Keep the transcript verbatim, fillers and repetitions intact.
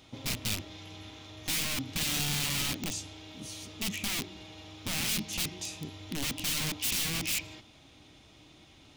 And uh, if you write it, you can change